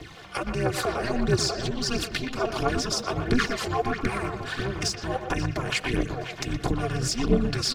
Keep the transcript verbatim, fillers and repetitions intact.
An der Verleihung des Josef-Pieper-Preises am Bischof Robert Bern ist nur ein Beispiel. Die Polarisierung des